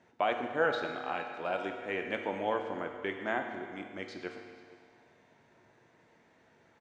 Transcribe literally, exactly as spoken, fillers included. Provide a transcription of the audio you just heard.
By comparison, I'd gladly pay a nickel more for my Big Mac if it makes a difference.